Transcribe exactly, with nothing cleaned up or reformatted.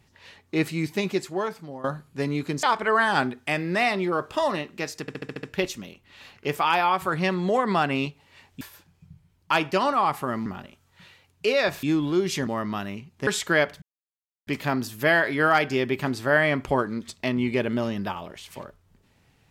If you think it's worth more, then you can shop it around, and then your opponent gets to pitch me. If I offer him more money, I don't offer him money. If you lose your more money, your script becomes very, your idea becomes very important, and you get a million dollars for it.